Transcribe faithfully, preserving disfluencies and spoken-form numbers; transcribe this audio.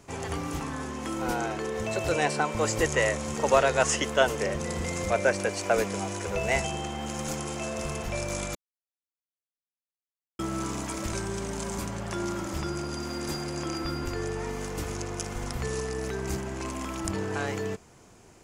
はい、ちょっとね散歩してて小腹が空いたんで私たち食べてますけどね。